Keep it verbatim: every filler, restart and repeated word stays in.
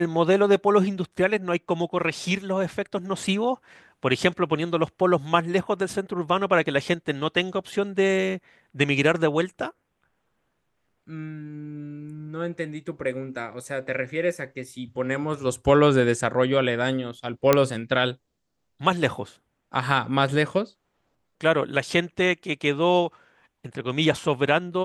el modelo de polos industriales no hay cómo corregir los efectos nocivos, por ejemplo, poniendo los polos más lejos del centro urbano para que la gente no tenga opción de, de migrar de vuelta. Mm, no entendí tu pregunta. O sea, ¿te refieres a que si ponemos los polos de desarrollo aledaños al polo central, Más lejos. ajá, más lejos? Claro, la gente que quedó, entre comillas, sobrando